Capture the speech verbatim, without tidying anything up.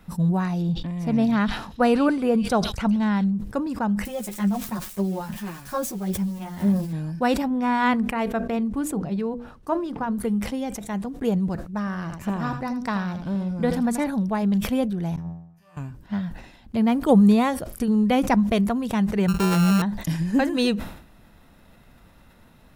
ของวัยใช่ไหมคะวัยรุ่นเรียนจบทำงานก็มีความเครียดจากการต้องปรับตัวเข้าสู่วัยทำงานวัยทำงานกลายมาเป็นผู้สูงอายุก็มีความตึงเครียดจากการต้องเปลี่ยนบทบาทสภาพร่างกายโดยธรรมชาติของวัยมันเครียดอยู่แล้วดังนั้นกลุ่มนี้จึงได้จำเป็นต้องมีการเตรียมตัวนะคะก็จะมี